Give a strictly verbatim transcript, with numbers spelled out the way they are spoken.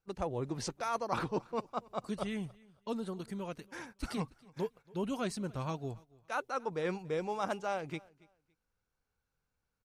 그렇다고 월급에서 까더라고. 그치. 어느 정도 규모가 돼. 특히 노, 노조가 있으면 더 하고. 깠다고 메모, 메모만 한 장 이렇게